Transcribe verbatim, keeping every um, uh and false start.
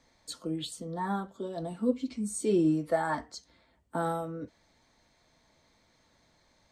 Rouge Cinabre, and I hope you can see that um,